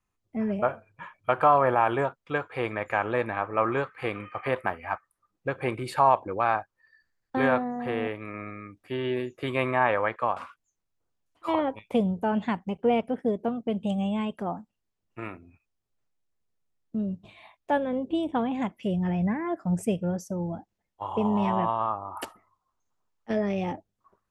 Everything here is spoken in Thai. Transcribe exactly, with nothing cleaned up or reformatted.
นั่นแหละแล้วแล้วก็เวลาเลือกเลือกเพลงในการเล่นนะครับเราเลือกเพลงประเภทไหนครับเลือกเพลงที่ชอบหรือว่าเอ่เลือกเพลองที่ที่ง่ายๆเอาไว้ก่อนคอถ้าร์ดถึงตอนหัดแรกๆก็คือต้องเป็นเพลงง่ายๆก่อนอืมอืมตอนนั้นพี่เขาให้หัดเพลงอะไรนะของเสกโลโซอ่ะอ๋อเป็นแนวแบบอะไรอ่ะ